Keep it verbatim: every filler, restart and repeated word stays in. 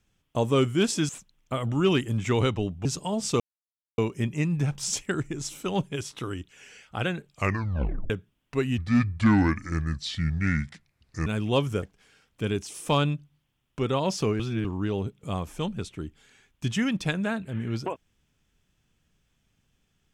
although this is a really enjoyable book, is also an in-depth, serious film history. I don't, I don't know, but you did do it, and it's unique. And, and I love that, that it's fun, but also is a real uh, film history. Did you intend that? I mean, it was. Well,